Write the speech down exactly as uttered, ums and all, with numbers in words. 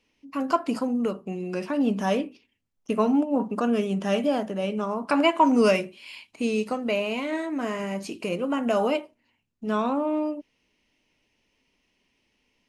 thăng cấp thì không được người khác nhìn thấy, chỉ có một con người nhìn thấy, thế là từ đấy nó căm ghét con người. Thì con bé mà chị kể lúc ban đầu ấy, nó